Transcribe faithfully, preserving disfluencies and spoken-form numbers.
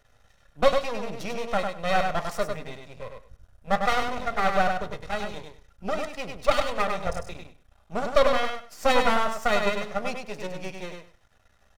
बल्कि उन्हें जीने का एक नया मकसद भी देती है। मकामी हकायत को दिखाएंगे। मुल्क की जानी मानी हस्ती मोहतरमा सैयदा सैयद हमीद की जिंदगी के